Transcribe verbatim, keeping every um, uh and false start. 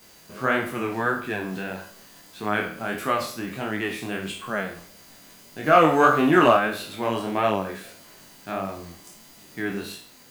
praying for the work, and uh, so I, I trust the congregation there is praying. That God will work in your lives as well as in my life um, here this